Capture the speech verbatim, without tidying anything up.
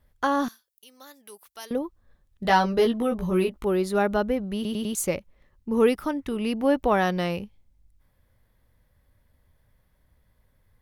আহ! ইমান দুখ পালো। ডাম্বেলবোৰ ভৰিত পৰি যোৱাৰ বাবে বিষাইছে। ভৰিখন তুলিবই পৰা নাই।